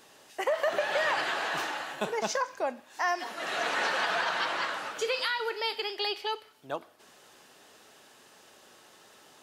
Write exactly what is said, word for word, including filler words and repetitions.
With a shotgun. Um, do you think I would make it in Glee Club? Nope.